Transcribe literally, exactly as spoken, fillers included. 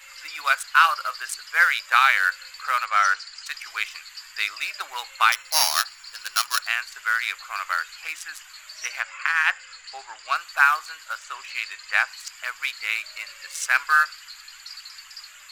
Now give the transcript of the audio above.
the U S out of this very dire coronavirus situation. They lead the world by far in the number and severity of coronavirus cases. They have had over one thousand associated deaths every day in December.